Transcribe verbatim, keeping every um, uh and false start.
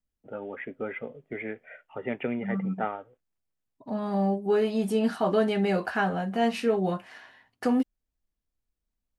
的《我是歌手》，就是好像争议还挺大的。嗯，我已经好多年没有看了，但是我